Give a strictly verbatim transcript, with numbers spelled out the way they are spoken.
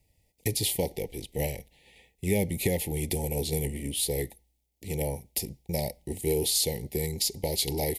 it just fucked up his brand. You gotta be careful when you're doing those interviews, like, you know, to not reveal certain things about your life